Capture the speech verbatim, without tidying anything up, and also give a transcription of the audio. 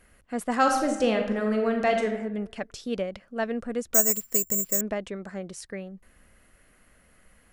As the house was damp and only one bedroom had been kept heated, Levin put his brother to sleep in his own bedroom behind a screen.